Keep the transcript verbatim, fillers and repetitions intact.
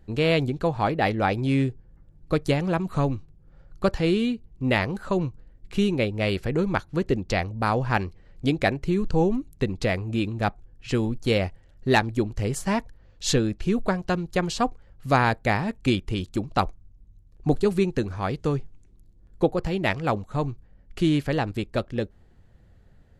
nghe những câu hỏi đại loại như có chán lắm không? Có thấy nản không khi ngày ngày phải đối mặt với tình trạng bạo hành, những cảnh thiếu thốn, tình trạng nghiện ngập, rượu chè, lạm dụng thể xác, sự thiếu quan tâm chăm sóc và cả kỳ thị chủng tộc? Một giáo viên từng hỏi tôi, cô có thấy nản lòng không khi phải làm việc cật lực?